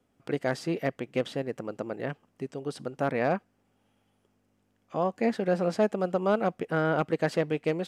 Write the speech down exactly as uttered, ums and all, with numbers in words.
aplikasi Epic Games-nya nih teman-teman ya. Ditunggu sebentar ya. Oke, sudah selesai teman-teman. Aplikasi Epic Games